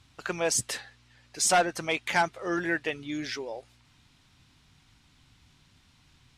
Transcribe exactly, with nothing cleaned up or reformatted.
Alchemist decided to make camp earlier than usual.